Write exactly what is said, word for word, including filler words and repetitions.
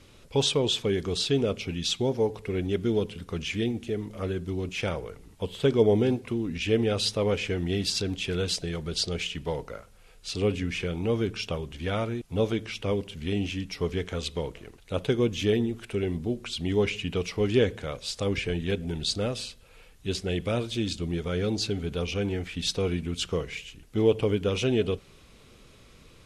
Posłał swojego Syna, czyli Słowo, które nie było tylko dźwiękiem, ale było ciałem. Od tego momentu ziemia stała się miejscem cielesnej obecności Boga. Zrodził się nowy kształt wiary, nowy kształt więzi człowieka z Bogiem. Dlatego dzień, w którym Bóg z miłości do człowieka stał się jednym z nas, jest najbardziej zdumiewającym wydarzeniem w historii ludzkości. Było to wydarzenie do